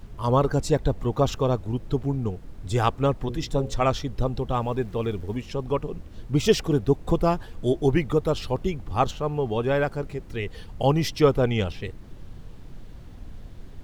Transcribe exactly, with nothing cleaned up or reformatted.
আমার কাছে একটা প্রকাশ করা গুরুত্বপূর্ণ যে আপনার প্রতিষ্ঠান ছাড়া সিদ্ধান্তটা আমাদের দলের ভবিষ্যৎ গঠন, বিশেষ করে দক্ষতা ও অভিজ্ঞতার সঠিক ভারসাম্য বজায় রাখার ক্ষেত্রে অনিশ্চয়তা নিয়ে আসে।